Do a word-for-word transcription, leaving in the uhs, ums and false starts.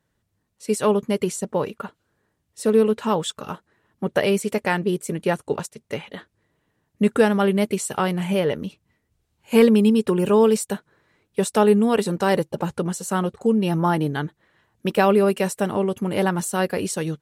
Siis ollut netissä poika. Se oli ollut hauskaa, mutta ei sitäkään viitsinyt jatkuvasti tehdä. Nykyään mä olin netissä aina Helmi. Helmi-nimi tuli roolista, josta olin nuorison taidetapahtumassa saanut kunnian maininnan, mikä oli oikeastaan ollut mun elämässä aika iso juttu.